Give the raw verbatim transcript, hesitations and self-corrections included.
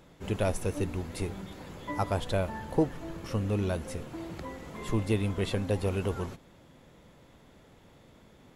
সূর্যটা আস্তে আস্তে ডুবছে, আকাশটা খুব সুন্দর লাগছে, সূর্যের ইমপ্রেশনটা জলের ওপর